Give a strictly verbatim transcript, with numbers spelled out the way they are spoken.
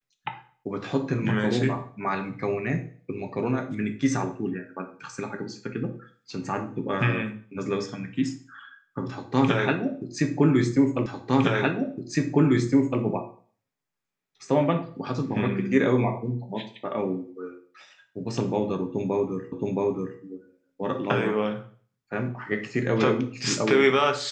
وبتحط ماشي. المكرونة مع المكونات، المكرونة من الكيس على طول يعني بعد ما تغسلها حاجة بسيطة كده، عشان ساعات بتبقى امم نازلة وسخة من الكيس. فبتحطها في ايوه الحلة وتسيب كله يستوي في قلب تحطها في ايوه الحلة وتسيب كله يستوي في قلب بعض. بس طبعا بقى بتبقى حاطط بهارات كتير امم قوي، معجون طماطم بقى و... وبصل باودر وتوم باودر وتوم باودر وورق لورا، ايوه ايوه. فاهم، حاجات كتير قوي طب قوي في الأول. تستوي بقى